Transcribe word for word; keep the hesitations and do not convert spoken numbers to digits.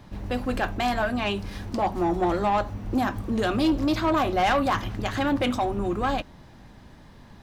ไปคุยกับแม่แล้วยังไงบอกหมอหมอรอเนี่ยเหลือไม่ไม่เท่าไหร่แล้วอยากอยากให้มันเป็นของหนูด้วย